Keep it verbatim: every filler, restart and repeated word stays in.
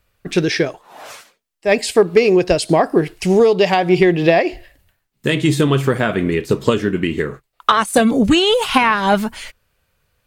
to the show. Thanks for being with us, Mark. We're thrilled to have you here today. Thank you so much for having me. It's a pleasure to be here. Awesome. We have